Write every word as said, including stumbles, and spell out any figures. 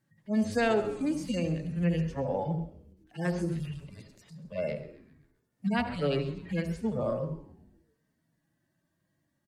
And so increasing diminished role as we way, naturally, against the world,